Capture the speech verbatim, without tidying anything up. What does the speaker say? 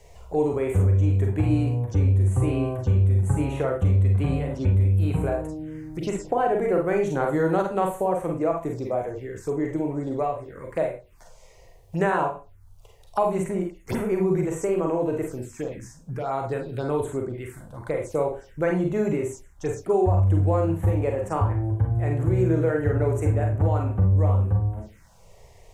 all the way from a G to B, G to C, G to C sharp, G to D, and G to E flat, which is quite a bit of range now. We're not, not far from the octave divider here, so we're doing really well here, okay? Now, obviously, it will be the same on all the different strings. The, the, the notes will be different, okay? So when you do this, just go up to one thing at a time and really learn your notes in that one run.